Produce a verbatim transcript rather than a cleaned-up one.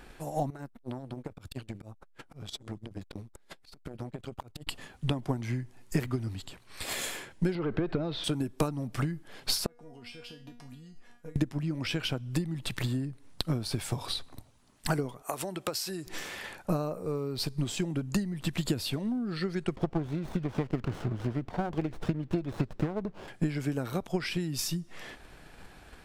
en maintenant donc à partir du bas euh, ce bloc de béton. Ça peut donc être pratique d'un point de vue ergonomique. Mais je répète, hein, ce n'est pas non plus ça qu'on recherche avec des poulies. Avec des poulies, on cherche à démultiplier euh, ces forces. Alors, avant de passer à euh, cette notion de démultiplication, je vais te proposer ici de faire quelque chose. Je vais prendre l'extrémité de cette corde et je vais la rapprocher ici